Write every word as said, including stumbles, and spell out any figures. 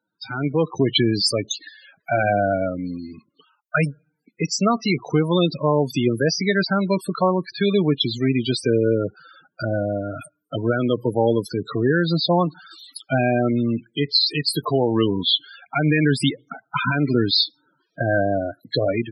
handbook, which is like, um, I, it's not the equivalent of the Investigator's Handbook for Call of Cthulhu, which is really just a, a, a roundup of all of the careers and so on. Um, it's, it's the core rules. And then there's the Handler's uh, Guide,